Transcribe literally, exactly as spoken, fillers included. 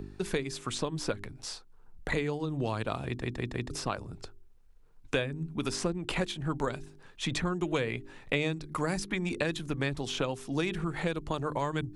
the face for some seconds, pale and wide-eyed, silent. Then, with a sudden catch in her breath, she turned away and, grasping the edge of the mantel shelf, laid her head upon her arm and